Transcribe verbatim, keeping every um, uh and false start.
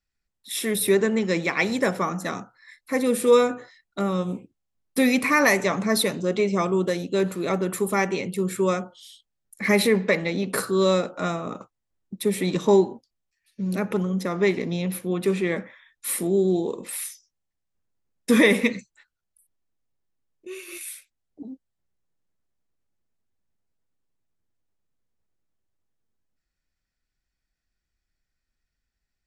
是学的那个牙医的方向。他就说，嗯，对于他来讲，他选择这条路的一个主要的出发点，就说还是本着一颗呃，就是以后，嗯，那不能叫为人民服务，就是服务，对。